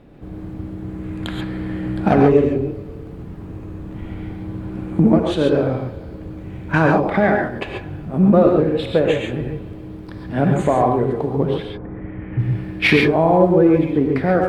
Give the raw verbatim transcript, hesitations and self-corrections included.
I read once that uh, how a parent, a mother especially, and a father of course, should always be careful